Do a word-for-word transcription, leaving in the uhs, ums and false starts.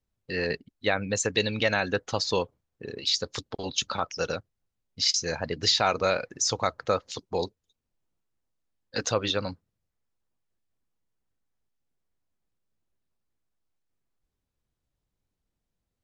E, Yani mesela benim genelde taso, e, işte futbolcu kartları, işte hani dışarıda sokakta futbol. E tabii canım.